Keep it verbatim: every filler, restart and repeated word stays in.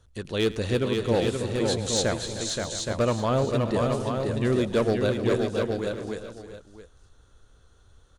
It lay at the head of a gulf facing south, about a mile in depth, and nearly double that width.